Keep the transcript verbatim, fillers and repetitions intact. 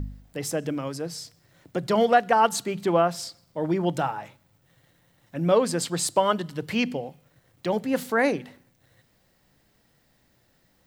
they said to Moses, "but don't let God speak to us, or we will die." And Moses responded to the people, "Don't be afraid.